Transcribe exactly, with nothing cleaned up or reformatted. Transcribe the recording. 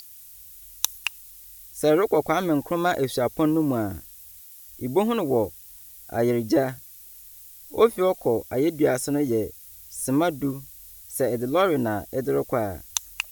Sɛ rokɔ Kwame Nkrumah esuapɔn no mu a, ibohu no wɔ Ayeragya. Ofi hɔ kɔ Ayeduase no yɛ sema du. Sɛ ɛde lɔre na ɛde rokɔ a,